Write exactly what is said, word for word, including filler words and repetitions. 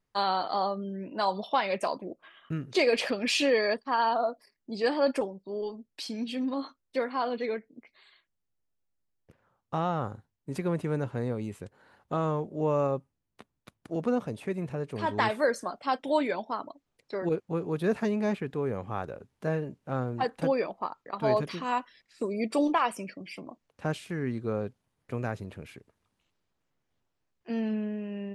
呃嗯，那我们换一个角度，嗯，这个城市它，你觉得它的种族平均吗？就是它的这个，啊，你这个问题问的很有意思。呃，我我不能很确定它的种它 族是，diverse 吗？它多元化吗？就是我我我觉得它应该是多元化的，但嗯，它它多元化，然对它这后它属于中大型城市吗？它是一个中大型城市。嗯，